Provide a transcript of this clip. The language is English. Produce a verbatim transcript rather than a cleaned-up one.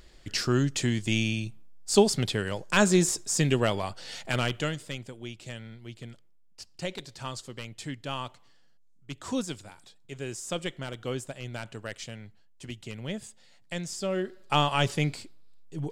true to the source material, as is Cinderella. And I don't think that we can we can t- take it to task for being too dark because of that. If the subject matter goes in that direction to begin with. And so uh, I think